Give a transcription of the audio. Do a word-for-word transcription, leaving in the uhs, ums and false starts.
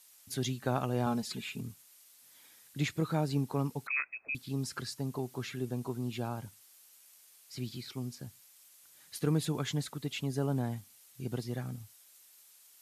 co říká, ale já neslyším. Když procházím kolem okna, cítím skrz tenkou košili venkovní žár. Svítí slunce. Stromy jsou až neskutečně zelené, je brzy ráno.